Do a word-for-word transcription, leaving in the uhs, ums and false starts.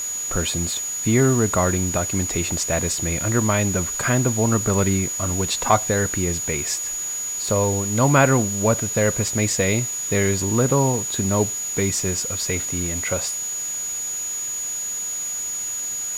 person's fear regarding documentation status may undermine the kind of vulnerability on which talk therapy is based. So no matter what the therapist may say, there is little to no basis of safety and trust.